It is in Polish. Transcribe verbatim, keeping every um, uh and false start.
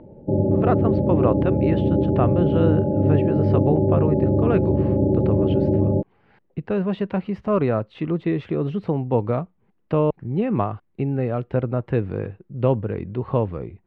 Wracam z powrotem i jeszcze czytamy, że weźmie ze sobą paru innych kolegów do towarzystwa. I to jest właśnie ta historia. Ci ludzie, jeśli odrzucą Boga, to nie ma innej alternatywy dobrej, duchowej,